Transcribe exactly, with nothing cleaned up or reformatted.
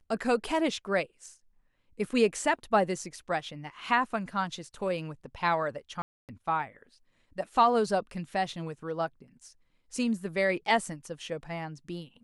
a coquettish grace. If we accept by this expression that half-unconscious toying with the power that charms and fires, that follows up confession with reluctance, seems the very essence of Chopin's being.